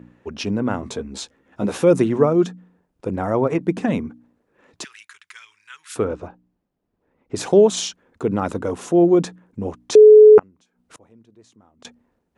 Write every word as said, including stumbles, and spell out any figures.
in the mountains, and the further he rode, the narrower it became, till he could go no further. His horse could neither go forward nor turn for him to dismount,